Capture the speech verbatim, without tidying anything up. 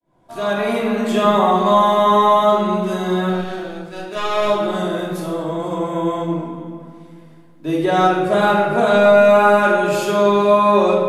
در اینجا مانده داغ تو، دگر پرپر شد